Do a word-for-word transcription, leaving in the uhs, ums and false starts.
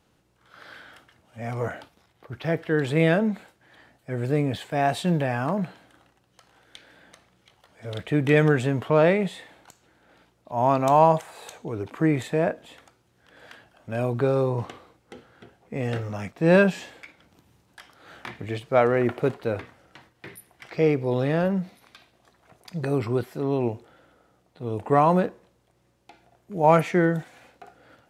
We have our protectors in. Everything is fastened down. We have our two dimmers in place. On, off with the presets. And they'll go in like this. We're just about ready to put the cable in. It goes with the little, the little grommet washer.